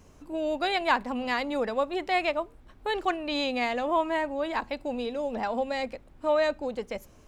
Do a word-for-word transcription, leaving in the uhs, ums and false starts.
กูก็ยังอยากทำงานอยู่แต่ว่าพี่เต้แกก็เพื่อนคนดีไงแล้วพ่อแม่กูก็อยากให้กูมีลูกแล้วพ่อแม่พ่อแม่กูจะเจ็ด